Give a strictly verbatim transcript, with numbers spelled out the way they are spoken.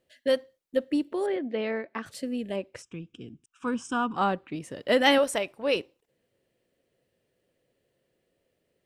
that the people in there actually like Stray Kids for some odd reason. And I was like, wait,